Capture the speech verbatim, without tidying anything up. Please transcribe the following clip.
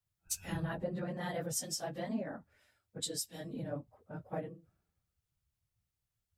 And I've been doing that ever since I've been here, which has been, you know, uh, quite a